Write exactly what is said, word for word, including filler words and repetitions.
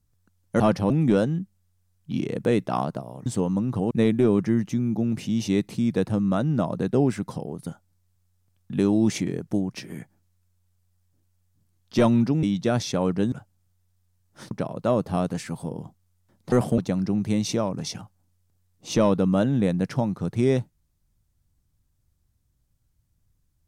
而成员也被打倒了。诊所门口那六只军工皮鞋踢得他满脑袋都是口子，流血不止。蒋中一家小人找到他的时候，而红蒋中天笑了笑，笑得满脸的创可贴。